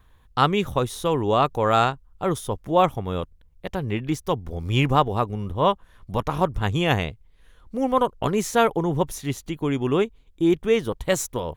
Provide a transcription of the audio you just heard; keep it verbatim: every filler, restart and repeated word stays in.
আমি শস্য ৰোৱা কৰা আৰু চপোৱাৰ সময়ত এটা নিৰ্দিষ্ট বমিৰ ভাব অহা গোন্ধ বতাহত ভাহি আহে। মোৰ মনত অনিচ্ছাৰ অনুভৱ সৃষ্টি কৰিবলৈ এইটোৱেই যথেষ্ট।